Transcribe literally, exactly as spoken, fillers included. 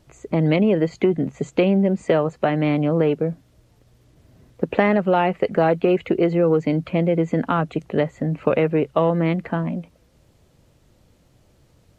and many of the students sustained themselves by manual labor. The plan of life that God gave to Israel was intended as an object lesson for every all mankind.